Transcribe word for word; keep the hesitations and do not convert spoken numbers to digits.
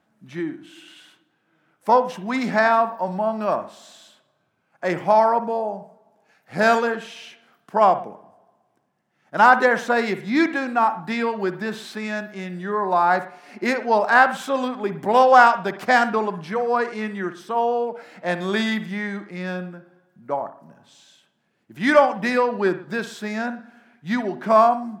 Jews. Folks, we have among us a horrible, hellish problem. And I dare say if you do not deal with this sin in your life, it will absolutely blow out the candle of joy in your soul and leave you in darkness. If you don't deal with this sin, you will come